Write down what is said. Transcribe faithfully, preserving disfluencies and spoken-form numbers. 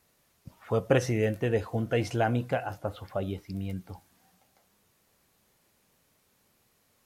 Fue presidente de Junta Islámica hasta su fallecimiento.